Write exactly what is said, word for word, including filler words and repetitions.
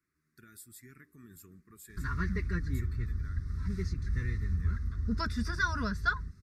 Tras su cierre comenzó un proceso. 나갈 때까지 이렇게 한 대씩 기다려야 되는 거야? 오빠 주차 사오러 왔어?